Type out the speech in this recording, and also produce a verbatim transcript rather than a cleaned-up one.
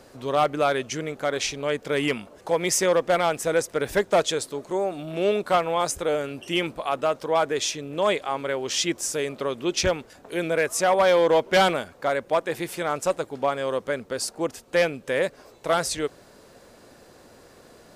durabilă a regiunii în care și noi trăim. Comisia Europeană a înțeles perfect acest lucru, munca noastră în timp a dat roade și noi am reușit să introducem în rețeaua europeană, care poate fi finanțată cu bani europeni, pe scurt T N T, Trans